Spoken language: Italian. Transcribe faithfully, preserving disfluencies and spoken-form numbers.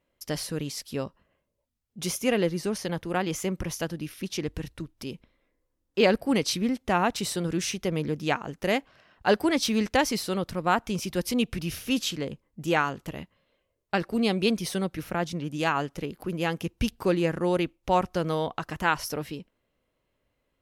Stesso rischio. Gestire le risorse naturali è sempre stato difficile per tutti e alcune civiltà ci sono riuscite meglio di altre, alcune civiltà si sono trovate in situazioni più difficili di altre. Alcuni ambienti sono più fragili di altri, quindi anche piccoli errori portano a catastrofi.